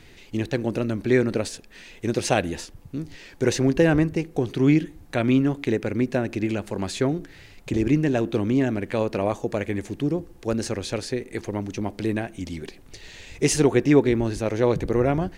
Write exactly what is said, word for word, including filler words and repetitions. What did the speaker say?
y no está encontrando empleo en otras, en otras áreas. Pero simultáneamente construir caminos que le permitan adquirir la formación, que le brinden la autonomía en el mercado de trabajo para que en el futuro puedan desarrollarse en forma mucho más plena y libre. Ese es el objetivo que hemos desarrollado de este programa.